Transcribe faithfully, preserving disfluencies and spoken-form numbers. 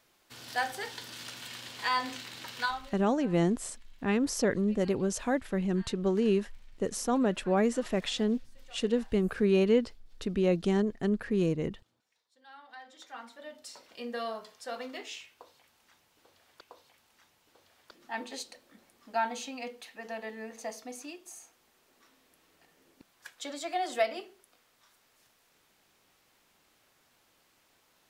That's it. And now at all events, I am certain that it was hard for him to believe that so much wise affection should have been created to be again uncreated. So now I'll just transfer it in the serving dish. I'm just garnishing it with a little sesame seeds. Chili chicken is ready.